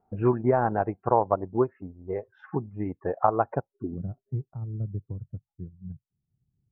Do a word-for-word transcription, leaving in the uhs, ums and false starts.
Giuliana ritrova le due figlie sfuggite alla cattura e alla deportazione.